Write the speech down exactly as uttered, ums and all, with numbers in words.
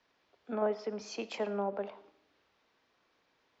нойз эм си чернобыль